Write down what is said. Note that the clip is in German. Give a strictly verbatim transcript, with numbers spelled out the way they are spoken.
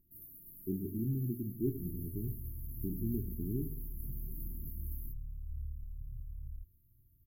In der ehemaligen Burganlage stehen immer zwei